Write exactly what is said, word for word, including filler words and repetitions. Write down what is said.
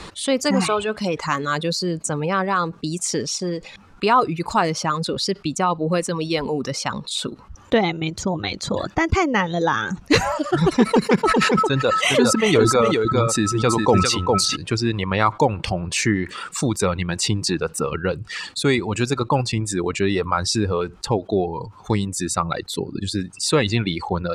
所以这个时候就可以谈啊，就是怎么样让彼此是比较愉快的相处，是比较不会这么厌恶的相处。对，没错没错，但太难了啦。真的，就这边有一个有一个词是叫做共情值，就是你们要共同去负责你们亲子的责任。所以我觉得这个共情值，我觉得也蛮适合透过婚姻咨商来做的。就是虽然已经离婚了，